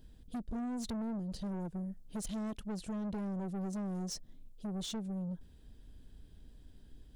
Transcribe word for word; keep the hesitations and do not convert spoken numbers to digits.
He paused a moment, however. His hat was drawn down over his eyes. He was shivering.